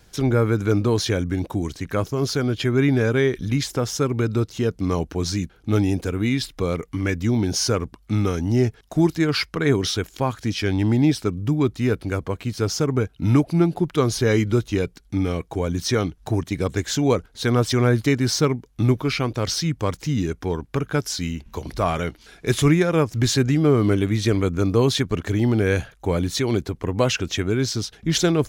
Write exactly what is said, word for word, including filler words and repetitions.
Nga vetëvendosja e Albin Kurti ka thënë se në qeverinë e re lista serbe do të jetë në opozitë. Në një intervistë për mediumin serb N një, Kurti është shprehur se fakti që një ministër duhet të jetë nga pakica serbe nuk nënkupton se ai do të jetë në koalicion. Kurti ka theksuar se nacionaliteti serb nuk është antarësi partie, por përkatësi kombëtare. Ecuria rreth bisedimeve me lëvizjen vetëvendosje për krijimin e koalicionit të përbashkët qeverisës ishte në